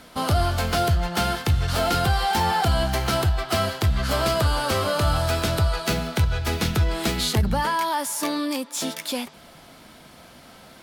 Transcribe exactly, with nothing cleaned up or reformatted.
Chaque bar a son étiquette.